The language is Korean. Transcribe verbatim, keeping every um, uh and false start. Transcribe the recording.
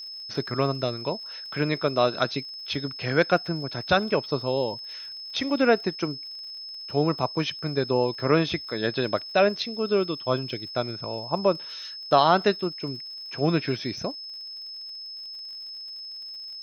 결혼한다는 거. 그러니까 나 아직 지금 계획 같은 거 다 짠 게 없어서 친구들한테 좀 도움을 받고 싶은데 너 결혼식 예전에 막 다른 친구들도 도와준 적 있다면서 한번 나한테 또 좀 조언을 줄 수 있어?